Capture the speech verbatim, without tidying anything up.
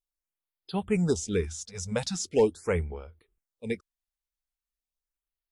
Topping this list is Metasploit Framework, an